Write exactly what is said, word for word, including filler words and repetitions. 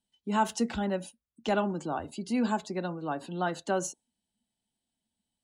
you have to kind of get on with life. You do have to get on with life, and life does